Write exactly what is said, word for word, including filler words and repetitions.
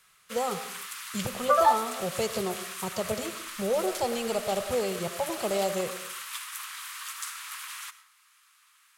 இதான் இதுக்குள்ளே தான் ஒப்பேற்றணும், மற்றபடி மோரும் தண்ணிங்கிற பரப்பு எப்பவும் கிடையாது.